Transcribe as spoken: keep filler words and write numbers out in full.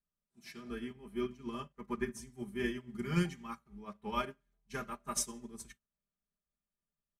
puxando aí um novelo de lã para poder desenvolver aí um grande marco regulatório de adaptação a mudanças climáticas.